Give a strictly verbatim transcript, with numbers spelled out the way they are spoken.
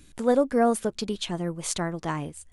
The little girls looked at each other with startled eyes.